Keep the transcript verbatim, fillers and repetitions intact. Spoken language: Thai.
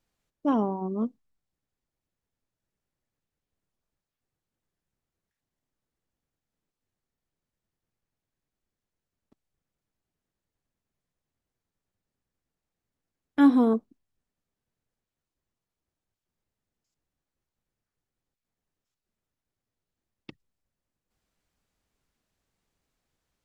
หรออ่าฮะ